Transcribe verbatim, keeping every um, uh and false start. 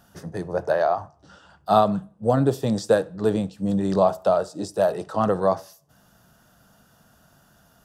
different people that they are. Um, one of the things that living in community life does is that it kind of rough